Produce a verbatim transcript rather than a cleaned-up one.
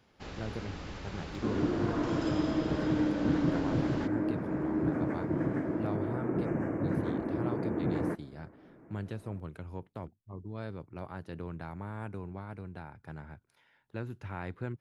เราจะเป็นตำแหน่งที่เราแต่ว่าเราห้ามเก็บของน้องนะแบบว่าเราห้ามเก็บในสีถ้าเราเก็บในสีอ่ะมันจะส่งผลกระทบต่อเราด้วยแบบเราอาจจะโดนดราม่าโดนว่าโดนด่ากันนะครับแล้วสุดท้ายเพื่อน